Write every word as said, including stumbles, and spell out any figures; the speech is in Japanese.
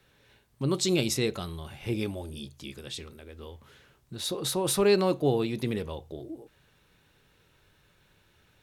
まあ、後には異性間のヘゲモニーっていう言い方してるんだけど、そ, そ, それのこう言ってみればこう